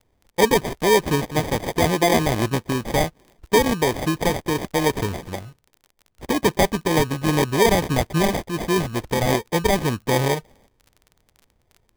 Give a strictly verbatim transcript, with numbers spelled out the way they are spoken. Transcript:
Obec spoločenstva sa vzťahovala na jednotlivca, ktorý bol súčasťou spoločenstva. V tejto kapitole vidíme dôraz na kňazskú službu, ktorá je obrazom toho,